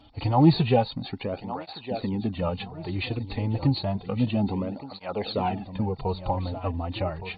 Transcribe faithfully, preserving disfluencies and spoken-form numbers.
I can only suggest, Mister Jeffenbrough, continued the judge, that you should obtain the consent of the gentleman on the other side to a postponement of my charge.